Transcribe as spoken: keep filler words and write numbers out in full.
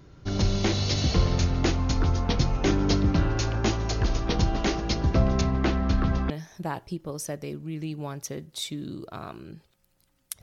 That people said they really wanted to um,